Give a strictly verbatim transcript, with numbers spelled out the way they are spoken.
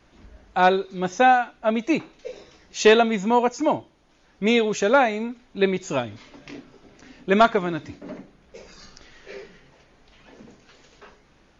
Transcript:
על מסע אמיתי של המזמור עצמו, מירושלים למצרים. למה כוונתי?